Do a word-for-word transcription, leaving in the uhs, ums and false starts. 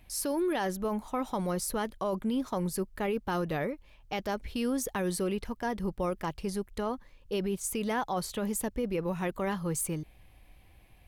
চোং ৰাজবংশৰ সময়ছোৱাত অগ্নিসংযোগকাৰী পাউডাৰ, এটা ফিউজ আৰু জ্বলি থকা ধূপৰ কাঠিযুক্ত এবিধ চিলা অস্ত্ৰ হিচাপে ব্যৱহাৰ কৰা হৈছিল।